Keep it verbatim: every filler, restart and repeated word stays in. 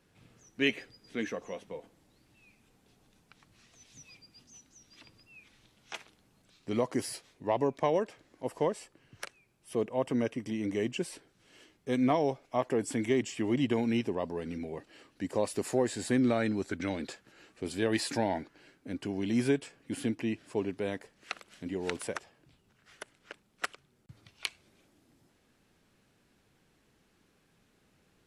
big slingshot crossbow. The lock is rubber powered, of course, so it automatically engages. And now, after it's engaged, you really don't need the rubber anymore, because the force is in line with the joint. So it's very strong. And to release it, you simply fold it back and you're all set.